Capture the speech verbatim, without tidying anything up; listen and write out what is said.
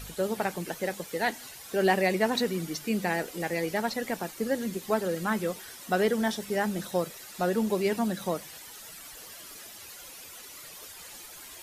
sobre todo para complacer a Cospedal, pero la realidad va a ser bien distinta. La realidad va a ser que a partir del veinticuatro de mayo va a haber una sociedad mejor, va a haber un gobierno mejor.